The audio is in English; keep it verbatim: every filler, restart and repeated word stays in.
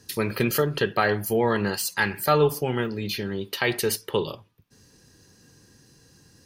when confronted by Vorenus and fellow former legionary Titus Pullo.